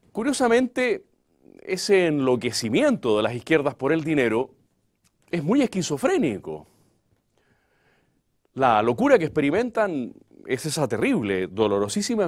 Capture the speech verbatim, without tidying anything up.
Curiosamente, ese enloquecimiento de las izquierdas por el dinero es muy esquizofrénico. La locura que experimentan es esa terrible, dolorosísima